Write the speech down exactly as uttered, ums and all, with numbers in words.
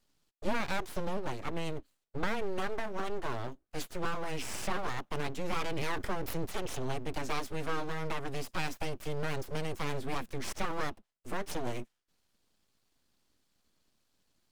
Yeah, absolutely. I mean, my number one goal is to always show up, and I do that in air quotes intentionally because as we've all learned over these past eighteen months, many times we have to show up virtually.